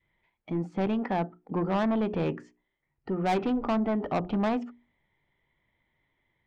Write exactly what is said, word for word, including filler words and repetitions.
in setting up Google Analytics to writing content optimized